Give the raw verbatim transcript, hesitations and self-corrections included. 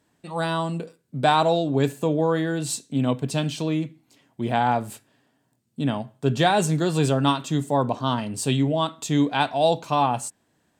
round battle with the Warriors, you know, potentially. We have, you know, the Jazz and Grizzlies are not too far behind. So you want to, at all costs,